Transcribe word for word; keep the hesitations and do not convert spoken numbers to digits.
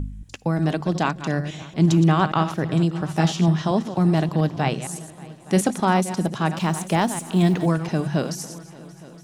or a medical doctor and do not offer any professional health or medical advice. This applies to the podcast guests and or co-hosts.